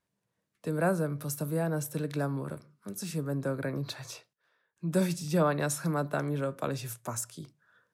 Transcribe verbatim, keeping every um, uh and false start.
Tym razem postawiła na styl glamour. No co się będę ograniczać? Dość działania schematami, że opalę się w paski.